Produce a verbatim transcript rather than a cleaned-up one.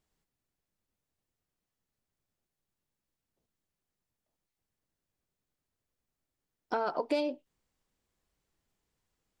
Ờ, ok.